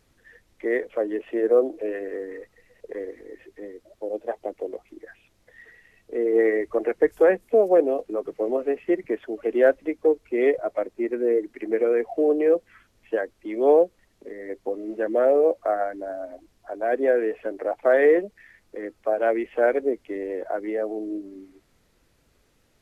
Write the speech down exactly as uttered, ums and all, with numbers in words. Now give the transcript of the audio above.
que fallecieron eh, eh, eh, por otras patologías. Eh, con respecto a esto, bueno, lo que podemos decir que es un geriátrico que a partir del primero de junio se activó eh, por un llamado a la, al área de San Rafael eh, para avisar de que había un,